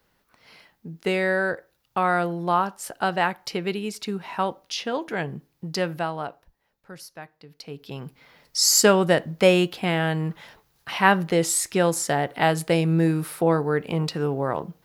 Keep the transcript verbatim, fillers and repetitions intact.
There are lots of activities to help children develop perspective taking so that they can have this skill set as they move forward into the world.